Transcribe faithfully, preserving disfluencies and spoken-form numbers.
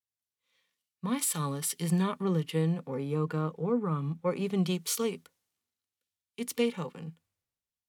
My solace is not religion or yoga or rum or even deep sleep. It's Beethoven.